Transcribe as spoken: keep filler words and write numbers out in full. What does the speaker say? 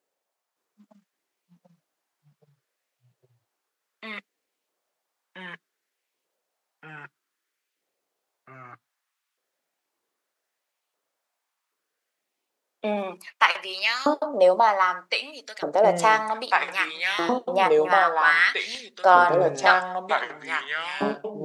À, à, à, à. Ừm, tại vì nhá, nếu mà làm tĩnh thì tôi cảm thấy là Trang nó bị nhạt nhạt nhòa quá. Còn giọng